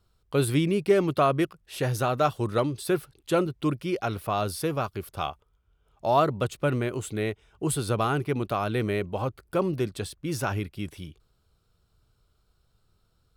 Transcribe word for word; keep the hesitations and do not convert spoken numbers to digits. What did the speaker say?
قزوینی کے مطابق شہزادہ خرم صرف چند ترکی الفاظ سے واقف تھا اور بچپن میں اس نے اس زبان کے مطالعہ میں بہت کم دلچسپی ظاہر کی تھی۔